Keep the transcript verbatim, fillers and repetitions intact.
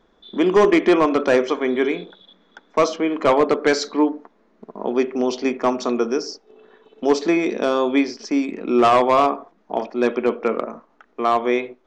We'll go detail on the types of injury. First, we'll cover the pest group, uh, which mostly comes under this. Mostly, uh, we see larvae of Lepidoptera, larvae